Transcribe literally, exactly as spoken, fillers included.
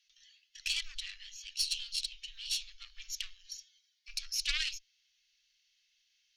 The cable drivers exchanged information about windstorms and told stories